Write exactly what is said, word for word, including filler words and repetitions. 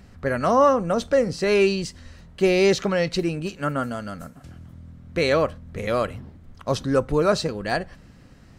Pero no, no os penséis que es como en el chiringuito. No, no, no, no, no, no, no. Peor, peor, ¿eh? Os lo puedo asegurar.